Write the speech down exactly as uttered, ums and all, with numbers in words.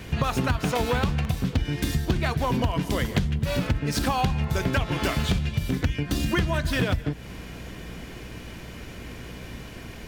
Bus stop so well. We got one more for you. It's called the Double Dutch. We want you to